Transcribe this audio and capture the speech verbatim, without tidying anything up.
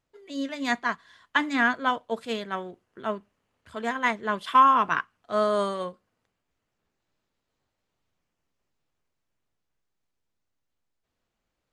นี้อะไรเงี้ยแต่อันเนี้ยเราโอเคเราเราเขาเรียกอะไรเราชอบอ่ะเออ